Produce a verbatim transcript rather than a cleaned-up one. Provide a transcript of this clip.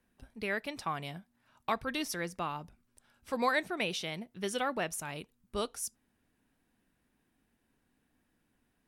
Derek and Tanya. Our producer is Bob. For more information, visit our website, books